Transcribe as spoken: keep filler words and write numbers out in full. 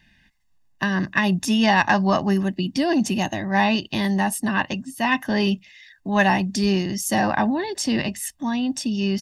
um, idea of what we would be doing together, right? And that's not exactly what I do. So I wanted to explain to you